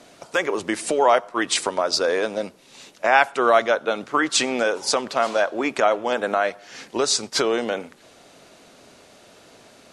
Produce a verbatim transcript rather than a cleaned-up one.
I think it was before I preached from Isaiah, and then after I got done preaching, the, sometime that week I went and I listened to him, and